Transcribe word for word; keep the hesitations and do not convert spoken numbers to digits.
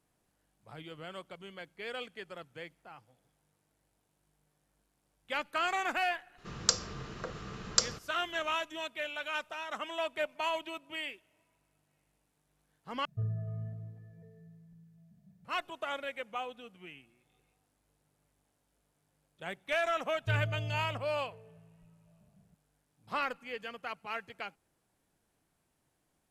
भाइयों बहनों, कभी मैं केरल की तरफ देखता हूं, क्या कारण है कि साम्यवादियों के लगातार हमलों के बावजूद भी हमारे हाथ उतारने के बावजूद भी, चाहे केरल हो चाहे बंगाल हो, भारतीय जनता पार्टी का